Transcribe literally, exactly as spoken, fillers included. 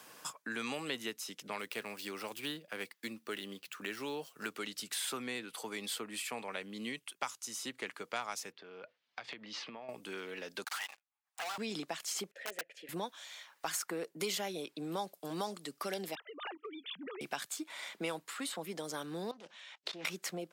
Le monde médiatique dans lequel on vit aujourd'hui, avec une polémique tous les jours, le politique sommé de trouver une solution dans la minute, participe quelque part à cet euh, affaiblissement de la doctrine. Oui, il y participe très activement parce que déjà, il manque, on manque de colonne vertébrale politique dans les partis, mais en plus, on vit dans un monde qui est rythmé par